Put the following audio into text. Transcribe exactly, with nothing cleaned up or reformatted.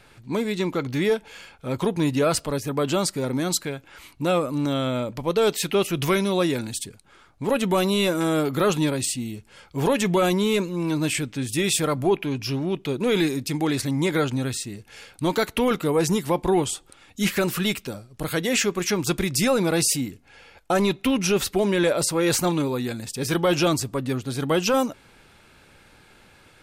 Мы видим, как две крупные диаспоры, азербайджанская и армянская, да, попадают в ситуацию двойной лояльности. Вроде бы они э, граждане России, вроде бы они, значит, здесь работают, живут, ну или тем более, если не граждане России. Но как только возник вопрос их конфликта, проходящего причем за пределами России, они тут же вспомнили о своей основной лояльности. Азербайджанцы поддерживают Азербайджан.